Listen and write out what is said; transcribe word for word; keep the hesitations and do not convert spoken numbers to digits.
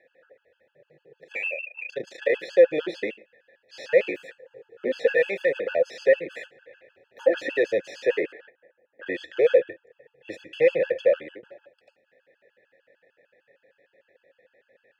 It's safe, said Lucy. Safe? Who said anything about safe? Of course it isn't safe. It is good. It's the king, I tell you.